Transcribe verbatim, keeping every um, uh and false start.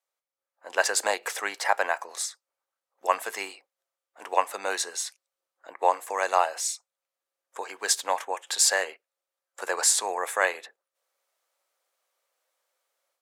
And let us make three tabernacles, one for thee, and one for Moses, and one for Elias. For he wist not what to say, for they were sore afraid.